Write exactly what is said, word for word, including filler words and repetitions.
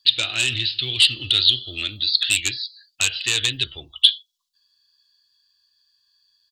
bei allen historischen Untersuchungen des Krieges als der Wendepunkt.